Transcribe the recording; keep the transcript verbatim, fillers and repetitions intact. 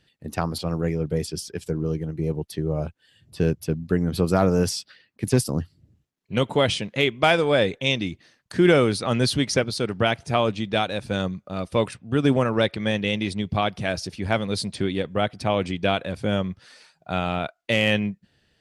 and Thomas on a regular basis if they're really going to be able to uh, to to bring themselves out of this consistently. No question. Hey, by the way, Andy, kudos on this week's episode of bracketology dot f m. Uh, folks, really want to recommend Andy's new podcast if you haven't listened to it yet, bracketology dot f m. Uh, and